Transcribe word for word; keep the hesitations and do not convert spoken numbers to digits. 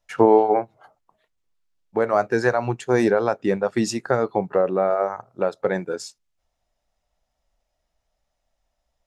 Yo, bueno, antes era mucho de ir a la tienda física a comprar la- las prendas.